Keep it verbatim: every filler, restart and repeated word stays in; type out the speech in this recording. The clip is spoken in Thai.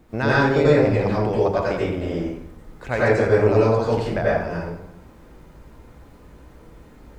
หน้านี่ก็ยังเห็นทำตัวปกติดีใครจะไปรู้แล้วว่าเขาคิดแบบนั้น